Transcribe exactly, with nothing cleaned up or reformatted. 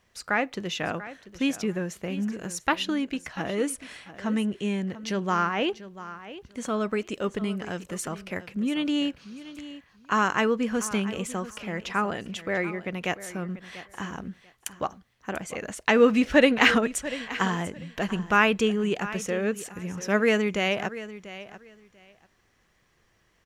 subscribe to the show, to the please show. do those things, do those especially, things because especially because coming in coming July, in July to celebrate the opening celebrate of the self-care community, community uh, I will be hosting uh, a self-care challenge self-care where you're going to get some, um, well, how do I say this? I will be putting out, be putting out uh, I think, bi-daily uh, episodes, bi-daily you know, so every other day. So every other day. Every other day.